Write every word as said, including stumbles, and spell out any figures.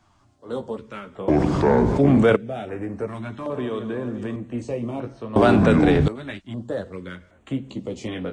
Le ho portato un verbale di interrogatorio del ventisei marzo novantatré dove lei interroga Chicchi Pacini Battisti.